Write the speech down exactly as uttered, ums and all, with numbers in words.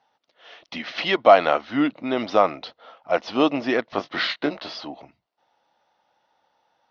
Die Vierbeiner wühlten im Sand, als würden sie etwas Bestimmtes suchen.